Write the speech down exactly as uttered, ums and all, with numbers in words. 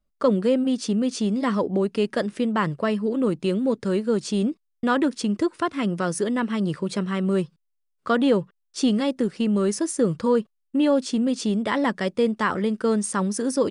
Cổng game Mi chín mươi chín là hậu bối kế cận phiên bản quay hũ nổi tiếng một thời G chín, nó được chính thức phát hành vào giữa năm hai nghìn không trăm hai mươi. Có điều, chỉ ngay từ khi mới xuất xưởng thôi, Mio chín mươi chín đã là cái tên tạo lên cơn sóng dữ dội